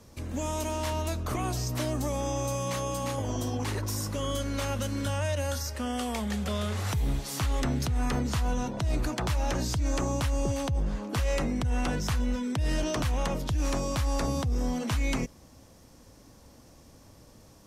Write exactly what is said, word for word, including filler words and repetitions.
What all across the road, it's gone now, the night has come. But sometimes all I think about is you. Late nights in the middle of June.